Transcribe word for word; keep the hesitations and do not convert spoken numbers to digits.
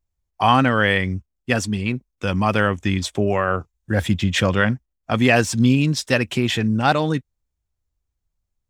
honoring Yasmin, the mother of these four refugee children, of Yasmin's dedication, not only